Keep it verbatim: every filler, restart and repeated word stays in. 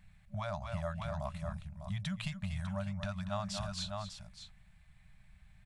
Well, Jarl Gyrmokjarn, you do keep me here running deadly nonsense.